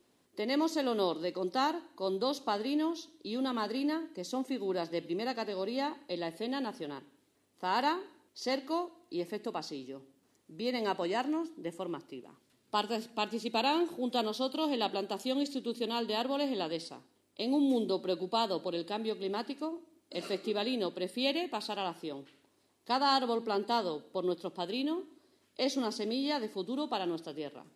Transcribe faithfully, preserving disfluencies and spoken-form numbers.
Tenemos el honor de contar con dos padrinos y una madrina que son figuras de primera categoría en la escena nacional. Zahara, Serco y Efecto Pasillo. Vienen a apoyarnos de forma activa. Participarán junto a nosotros en la plantación institucional de árboles en la dehesa. En un mundo preocupado por el cambio climático, el festivalino prefiere pasar a la acción. Cada árbol plantado por nuestros padrinos es una semilla de futuro para nuestra tierra.